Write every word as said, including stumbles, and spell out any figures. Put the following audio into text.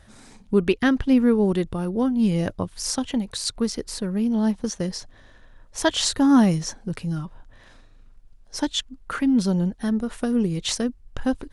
would be amply rewarded by one year of such an exquisite, serene life as this, such skies looking up, such crimson and amber foliage, so perfect.